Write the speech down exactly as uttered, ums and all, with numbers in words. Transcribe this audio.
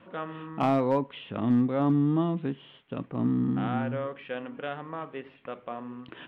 Arokshan Brahma Vistapam. Arokshan Brahma Vistapam.